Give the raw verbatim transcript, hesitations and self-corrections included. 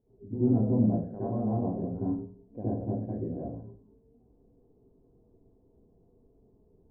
d'una tomba excavada a la roca que ha estat saquejada.